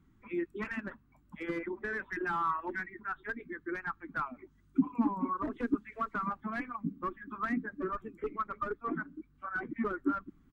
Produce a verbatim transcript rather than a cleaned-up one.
eh, tienen eh, ustedes en la organización y que se ven afectados? Como doscientos cincuenta más o menos, doscientos veinte, entre doscientos cincuenta personas son activos del plan.